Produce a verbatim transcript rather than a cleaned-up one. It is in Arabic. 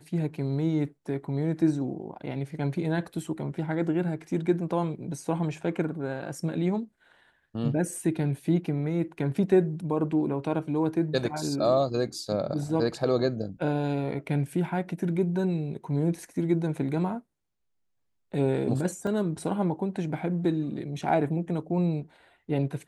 فيها كمية كوميونيتيز، ويعني في كان في اناكتوس وكان في حاجات غيرها كتير جدا طبعا، بصراحة مش فاكر اسماء ليهم. مم. بس كان في كمية، كان في تيد برضو لو تعرف، اللي هو تيد بتاع تيدكس ال... اه تيدكس آه تيدكس بالظبط. حلوه جدا. آه كان في حاجات كتير جدا، كوميونيتيز كتير جدا في الجامعة. آه مف... بس انا بصراحة ما كنتش بحب ال... مش عارف، ممكن اكون يعني